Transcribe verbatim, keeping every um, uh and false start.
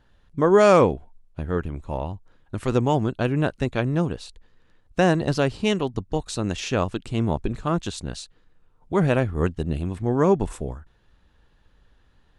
"Moreau!" I heard him call, and for the moment I do not think I noticed. Then, as I handled the books on the shelf, it came up in consciousness. Where had I heard the name of Moreau before?